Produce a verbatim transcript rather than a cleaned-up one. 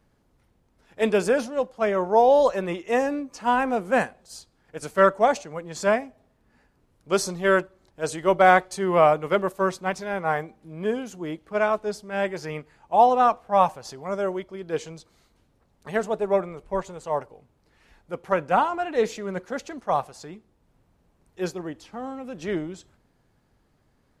And does Israel play a role in the end time events? It's a fair question, wouldn't you say? Listen here, as you go back to uh, November first, nineteen ninety-nine, Newsweek put out this magazine all about prophecy, one of their weekly editions. And here's what they wrote in the portion of this article. The predominant issue in the Christian prophecy is the return of the Jews